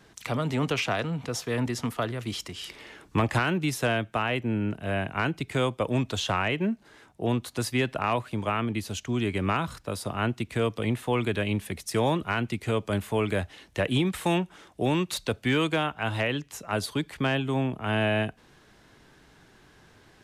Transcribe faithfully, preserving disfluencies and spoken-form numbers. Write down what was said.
Kann man die unterscheiden? Das wäre in diesem Fall ja wichtig. Man kann diese beiden äh, Antikörper unterscheiden und das wird auch im Rahmen dieser Studie gemacht, also Antikörper infolge der Infektion, Antikörper infolge der Impfung und der Bürger erhält als Rückmeldung äh,